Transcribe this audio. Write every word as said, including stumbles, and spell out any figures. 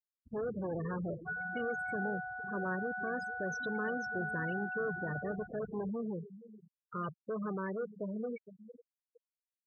बोध हो रहा है कि इस समय हमारे पास कस्टमाइज डिज़ाइन के ज़्यादा विकल्प नहीं हैं। आपको हमारे पहले